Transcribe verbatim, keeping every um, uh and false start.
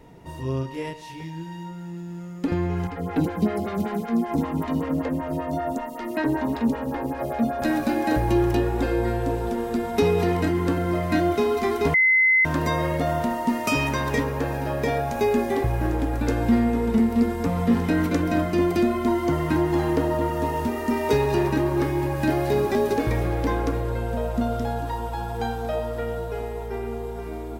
forget you.